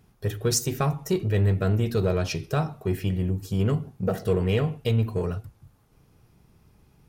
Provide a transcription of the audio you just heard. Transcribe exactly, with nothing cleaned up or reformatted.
Per questi fatti venne bandito dalla città coi figli Luchino, Bartolomeo e Nicola.